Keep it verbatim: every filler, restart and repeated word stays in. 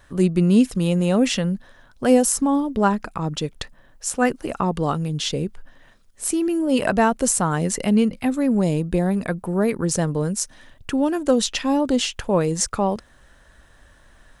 Beneath me in the ocean lay a small black object, slightly oblong in shape, seemingly about the size and in every way bearing a great resemblance to one of those childish toys called